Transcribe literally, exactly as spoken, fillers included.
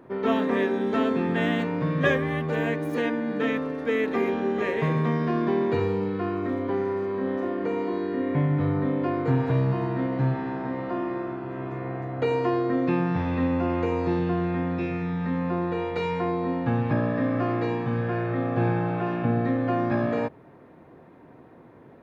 Lähellä me löytääksemme perille.